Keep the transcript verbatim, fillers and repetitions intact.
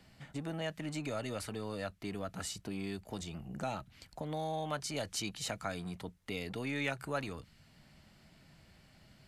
自分のやってる事業あるいはそれをやっている私という個人がこの町や地域社会にとってどういう役割を